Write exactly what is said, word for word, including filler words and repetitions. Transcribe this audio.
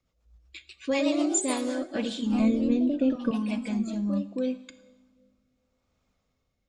Fue lanzado originalmente como una canción muy culta.